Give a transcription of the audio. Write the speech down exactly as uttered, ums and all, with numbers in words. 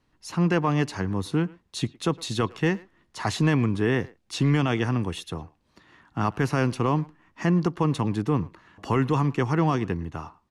상대방의 잘못을 직접 지적해 자신의 문제에 직면하게 하는 것이죠. 앞의 사연처럼 핸드폰 정지 등 벌도 함께 활용하게 됩니다.